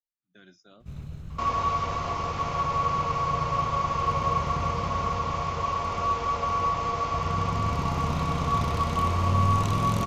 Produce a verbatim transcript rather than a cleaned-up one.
The result